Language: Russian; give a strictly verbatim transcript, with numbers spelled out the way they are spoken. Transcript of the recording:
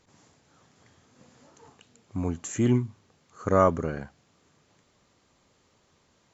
мультфильм храброе